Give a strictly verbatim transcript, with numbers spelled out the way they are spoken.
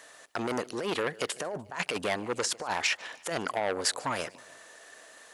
A minute later, it fell back again with a splash. Then all was quiet.